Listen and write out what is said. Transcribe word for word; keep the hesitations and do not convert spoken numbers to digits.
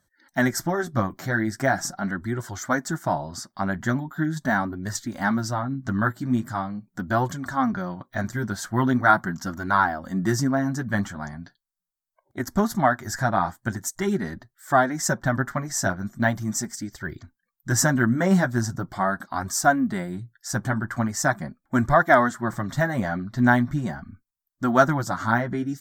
An explorer's boat carries guests under beautiful Schweitzer Falls on a jungle cruise down the misty Amazon, the murky Mekong, the Belgian Congo, and through the swirling rapids of the Nile in Disneyland's Adventureland. Its postmark is cut off, but it's dated Friday, September twenty-seventh, nineteen sixty-three. The sender may have visited the park on Sunday, September twenty-second, when park hours were from ten a.m. to nine p.m. The weather was a high of eighty-three.